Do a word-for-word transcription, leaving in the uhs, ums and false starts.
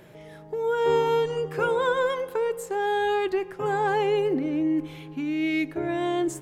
When comforts are declining, He grants